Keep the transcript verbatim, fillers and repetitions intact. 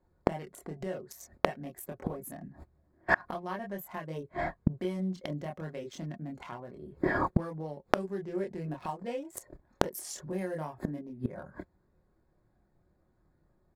that it's the dose that makes the poison. A lot of us have a binge and deprivation mentality where we'll overdo it during the holidays, but swear it off in the new year.